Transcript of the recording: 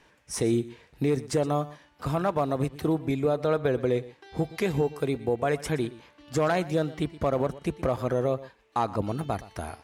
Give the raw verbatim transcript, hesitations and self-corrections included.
ସେଇ ନିର୍ଜନ ଘନ ବନ ଭିତରୁ ବିଲୁଆ ଦଳ ବେଳେବେଳେ ହୁକେ ହୋ କରି ବୋବାଳି ଛାଡ଼ି ଜଣାଇ ଦିଅନ୍ତି ପରବର୍ତ୍ତୀ ପ୍ରହରର ଆଗମନ ବାର୍ତ୍ତା।